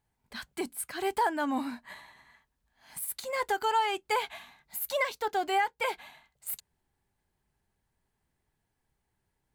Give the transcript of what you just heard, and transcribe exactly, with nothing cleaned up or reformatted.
だって疲れたんだもん。好きなところへ行って、好きな人と出会って、